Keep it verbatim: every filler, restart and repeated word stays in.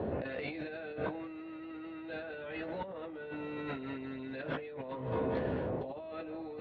أإذا كنا عظاما نخرة قالوا